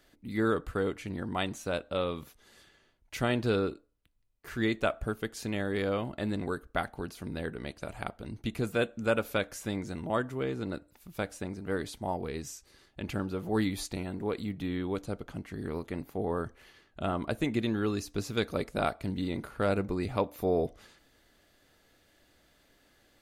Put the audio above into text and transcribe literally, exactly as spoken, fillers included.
your approach and your mindset of trying to create that perfect scenario and then work backwards from there to make that happen, because that, that affects things in large ways and it affects things in very small ways in terms of where you stand, what you do, what type of country you're looking for. Um, I think getting really specific like that can be incredibly helpful.